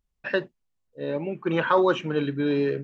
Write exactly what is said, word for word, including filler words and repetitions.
ممكن يحوش من اللي بي